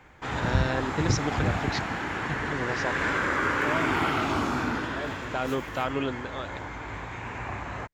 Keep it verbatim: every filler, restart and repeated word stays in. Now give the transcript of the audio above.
آآ الاتنين نفس المخرج على فكرة الموضوع صعب. آه، حلو بتاع نو بتاع نولان آه.